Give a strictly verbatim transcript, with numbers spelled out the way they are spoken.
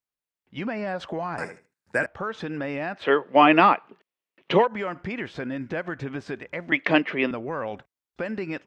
You may ask why. That person may answer, why not? Torbjorn Peterson endeavored to visit every country in the world, spending at